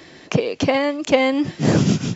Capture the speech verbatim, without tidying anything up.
Okay, can can.